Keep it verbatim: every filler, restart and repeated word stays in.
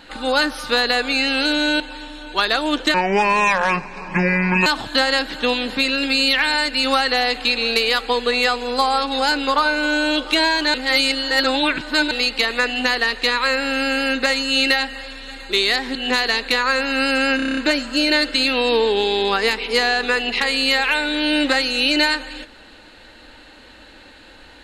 وأسفل من ولو تواعدتم لاختلفتم في الميعاد ولكن ليقضي الله أمرا كان إلا المعفم كمن هلك عن بينة ليهلك عن بينة ويحيى من حي عن بينة